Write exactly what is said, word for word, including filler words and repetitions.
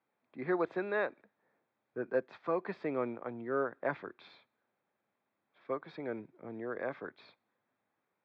Do you hear what's in that? that that's focusing on, on your efforts. Focusing on, on your efforts.